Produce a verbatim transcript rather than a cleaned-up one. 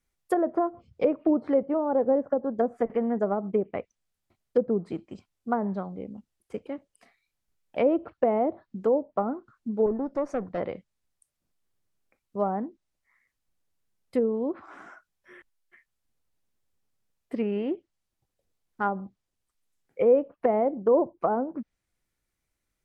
चल अच्छा एक पूछ लेती हूँ, और अगर इसका तू दस सेकंड में जवाब दे पाई तो तू जीती, मान जाऊंगी मैं, ठीक है। एक पैर दो पंख, बोलू तो सब डरे। वन टू थ्री, हाँ, एक पैर दो पंख,